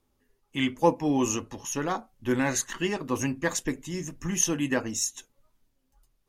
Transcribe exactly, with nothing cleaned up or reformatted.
Il propose pour cela de l'inscrire dans une perspective plus solidariste.